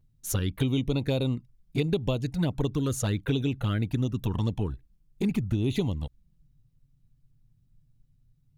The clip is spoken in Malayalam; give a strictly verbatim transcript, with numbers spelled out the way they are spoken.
സൈക്കിൾ വിൽപ്പനക്കാരൻ എന്റെ ബജറ്റിനപ്പുറത്തുള്ള സൈക്കിളുകൾ കാണിക്കുന്നത് തുടർന്നപ്പോൾ എനിക്ക് ദേഷ്യം വന്നു.